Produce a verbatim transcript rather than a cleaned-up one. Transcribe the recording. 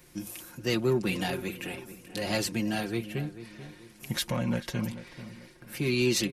There will be no victory. There has been no victory. Explain that to me. A few years ago,